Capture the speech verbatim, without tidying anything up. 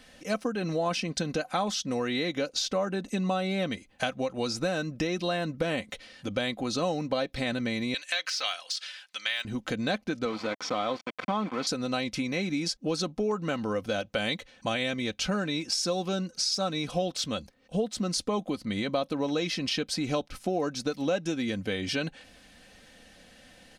Effort in Washington to oust Noriega started in Miami at what was then Dadeland Bank. The bank was owned by Panamanian exiles. The man who connected those exiles to Congress in the nineteen eighties was a board member of that bank, Miami attorney Sylvan Sonny Holtzman. Holtzman spoke with me about the relationships he helped forge that led to the invasion